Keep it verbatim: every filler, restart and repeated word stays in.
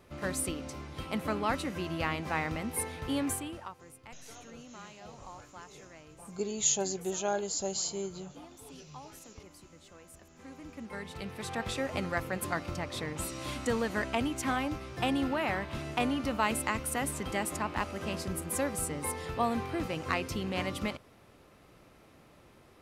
per seat. And for larger V D I environments, E M C offers Extreme I O all-flash arrays. Гриша, забежали соседи. E M C also gives you the choice of proven converged infrastructure and reference architectures. Deliver anytime, anywhere, any device access to desktop applications and services while improving I T management